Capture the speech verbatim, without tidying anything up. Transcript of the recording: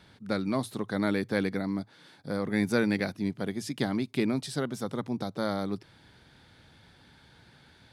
dal nostro canale Telegram, eh, Organizzare Negati mi pare che si chiami, che non ci sarebbe stata la puntata lo...